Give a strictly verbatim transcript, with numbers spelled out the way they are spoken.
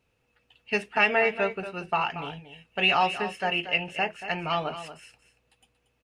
His primary focus was botany, but he also studied insects and molluscs.